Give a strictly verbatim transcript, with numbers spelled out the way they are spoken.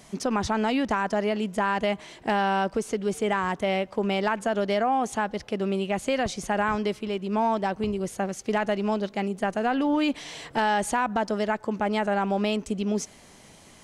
Insomma, ci hanno aiutato a realizzare eh, queste due serate come Lazzaro de Rosa, perché domenica sera ci sarà un defilé di moda, quindi questa sfilata di moda organizzata da lui, eh, sabato verrà accompagnata da momenti di musica